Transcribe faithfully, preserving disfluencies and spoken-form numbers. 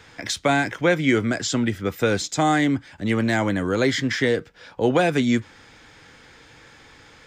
back, whether you have met somebody for the first time and you are now in a relationship, or whether you've